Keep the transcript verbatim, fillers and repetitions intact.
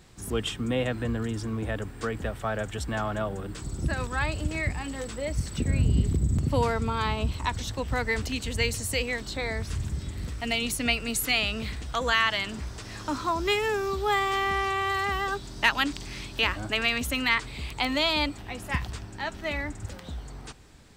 which may have been the reason we had to break that fight up just now in Elwood. So right here under this tree, for my after school program teachers, they used to sit here in chairs and they used to make me sing Aladdin, a whole new world. That one? Yeah, yeah, they made me sing that. And then I sat up there